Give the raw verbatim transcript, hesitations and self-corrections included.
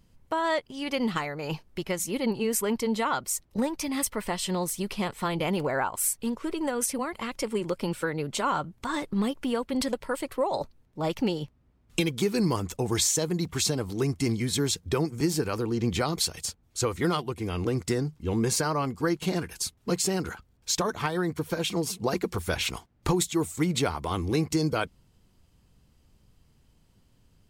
But you didn't hire me because you didn't use LinkedIn Jobs. LinkedIn has professionals you can't find anywhere else, including those who aren't actively looking for a new job, but might be open to the perfect role, like me. In a given month, over seventy percent of LinkedIn users don't visit other leading job sites. So if you're not looking on LinkedIn, you'll miss out on great candidates, like Sandra. Start hiring professionals like a professional. Post your free job on linkedin dot com.